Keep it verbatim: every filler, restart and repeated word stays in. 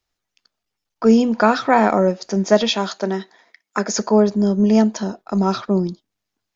Guím gach rath oraibh don deireadh seachtaine agus a gcomhar na mblianta amach romhainn.